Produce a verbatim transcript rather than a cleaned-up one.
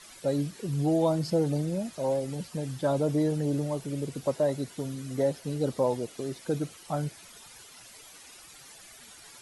भाई वो आंसर नहीं है, और मैं इसमें ज़्यादा देर नहीं लूँगा क्योंकि मेरे को पता है कि तुम गैस नहीं कर पाओगे। तो इसका जो आंसर